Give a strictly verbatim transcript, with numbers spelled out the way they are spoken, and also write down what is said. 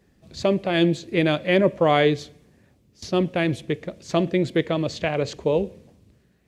Sometimes in an enterprise, sometimes beca- some things become a status quo.